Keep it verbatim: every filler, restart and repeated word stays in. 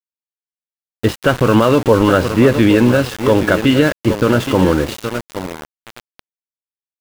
Está formado por unas diez viviendas con capilla y zonas comunes.